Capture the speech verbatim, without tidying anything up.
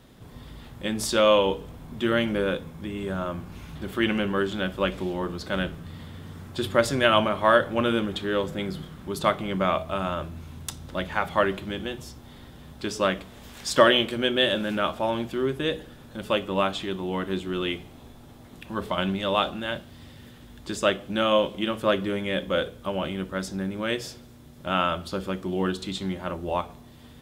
And so during the the um, the Freedom Immersion, I feel like the Lord was kind of just pressing that on my heart. One of the material things was talking about um, like half-hearted commitments, just like starting a commitment and then not following through with it. And I feel like the last year the Lord has really refined me a lot in that. Just like, no, you don't feel like doing it, but I want you to press in anyways. Um, so I feel like the Lord is teaching me how to walk